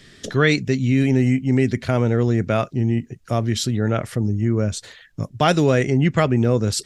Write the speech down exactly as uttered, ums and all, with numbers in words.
Great that you, you know, you, you made the comment early about, you know, obviously you're not from the U S. Uh, by the way, and you probably know this,